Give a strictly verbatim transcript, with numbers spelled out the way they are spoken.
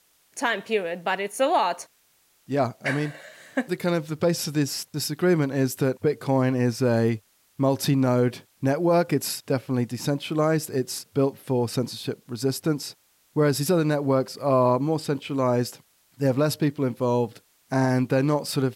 time period, but it's a lot. Yeah, I mean, the kind of the base of this disagreement is that Bitcoin is a multi-node network. It's definitely decentralized. It's built for censorship resistance, whereas these other networks are more centralized. They have less people involved, and they're not sort of